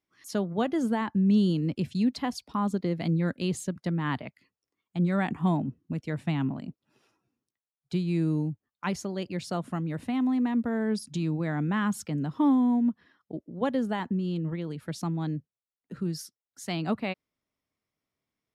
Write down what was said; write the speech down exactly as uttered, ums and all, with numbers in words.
So what does that mean if you test positive and you're asymptomatic and you're at home with your family? Do you isolate yourself from your family members? Do you wear a mask in the home? What does that mean really for someone who's saying, okay,